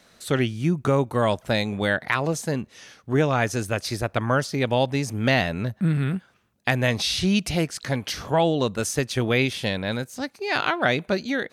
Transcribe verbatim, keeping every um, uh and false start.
sort of you go girl thing where Allison realizes that she's at the mercy of all these men. Mm-hmm. And then she takes control of the situation. And it's like, yeah, all right. But you're